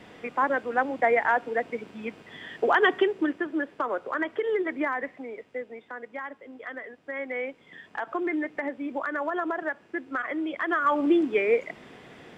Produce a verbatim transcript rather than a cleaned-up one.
بيتعرضوا لمضايقات ولتهديد، وانا كنت ملتزمه الصمت، وانا كل اللي بيعرفني استاذ نيشان بيعرف اني انا انسانه قمه من التهذيب، وانا ولا مره بسب، مع اني انا عونيه